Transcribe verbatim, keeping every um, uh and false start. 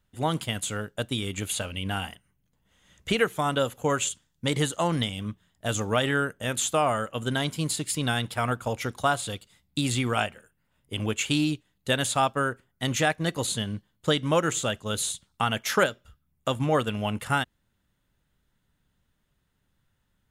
lung cancer at the age of seventy-nine. Peter Fonda, of course, made his own name as a writer and star of the nineteen sixty-nine counterculture classic Easy Rider, in which he, Dennis Hopper, and Jack Nicholson played motorcyclists on a trip of more than one kind.